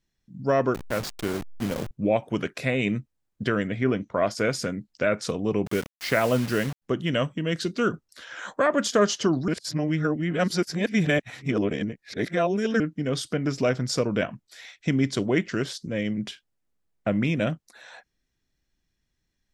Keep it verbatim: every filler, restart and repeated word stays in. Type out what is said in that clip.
Robert has to, you know, walk with a cane during the healing process, and that's a little bit challenging, but you know, he makes it through. Robert starts to risk, we heard, we, you know, spend his life and settle down. He meets a waitress named Amina,